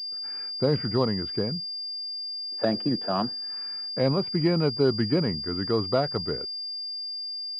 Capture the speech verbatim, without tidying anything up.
Thanks for joining us, Ken. Thank you, Tom. And let's begin at the beginning, because it goes back a bit.